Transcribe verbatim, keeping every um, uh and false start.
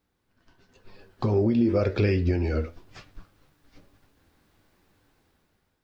Con Willie Barclay júnior